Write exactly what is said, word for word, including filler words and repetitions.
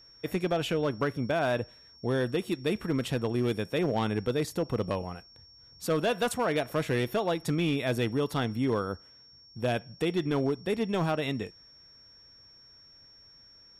I think about a show like Breaking Bad, where they they pretty much had the leeway that they wanted, but they still put a bow on it. So that that's where I got frustrated. It felt like to me, as a real time viewer, that they didn't know what they didn't know how to end it.